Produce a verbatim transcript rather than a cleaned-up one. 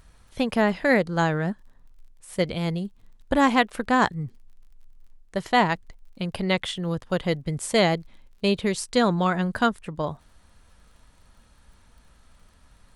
"Think I heard, Lyra," said Annie, "but I had forgotten." The fact, in connection with what had been said, made her still more uncomfortable.